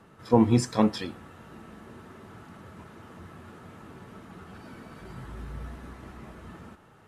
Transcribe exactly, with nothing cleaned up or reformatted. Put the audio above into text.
from his country.